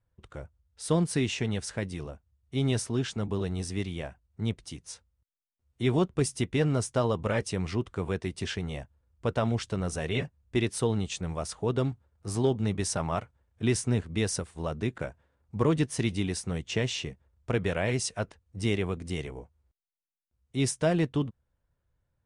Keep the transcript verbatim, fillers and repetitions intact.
Солнце еще не всходило, и не слышно было ни зверья, ни птиц. И вот постепенно стало братьям жутко в этой тишине, потому что на заре, перед солнечным восходом, злобный бесомар, лесных бесов владыка, бродит среди лесной чащи, пробираясь от дерева к дереву. И стали тут